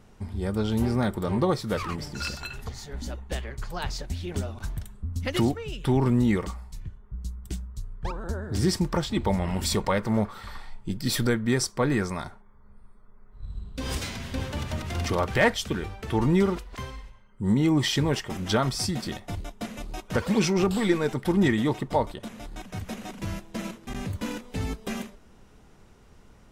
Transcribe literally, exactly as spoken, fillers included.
Я даже не знаю куда. Ну давай сюда переместимся. Ту турнир. Здесь мы прошли, по-моему, все, поэтому идти сюда бесполезно. Че, опять что ли? Турнир милых щеночков, Jump City. Так мы же уже были на этом турнире, елки-палки.